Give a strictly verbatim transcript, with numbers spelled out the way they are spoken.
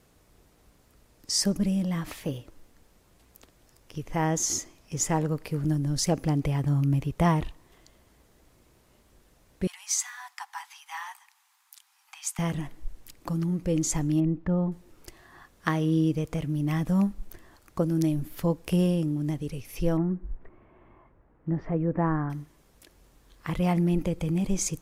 sobre la fe. Quizás es algo que uno no se ha planteado meditar, pero esa capacidad de estar con un pensamiento ahí determinado, con un enfoque en una dirección, nos ayuda a realmente tener éxito